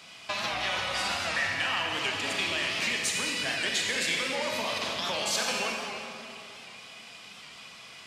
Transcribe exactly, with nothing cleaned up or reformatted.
And now with the Disneyland Kids Free Package, there's even more fun. Call seven one